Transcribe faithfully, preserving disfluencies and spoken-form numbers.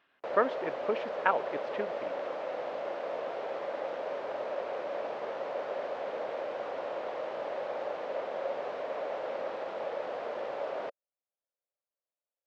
First, it pushes out its tube feed.